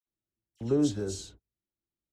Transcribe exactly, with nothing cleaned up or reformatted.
loses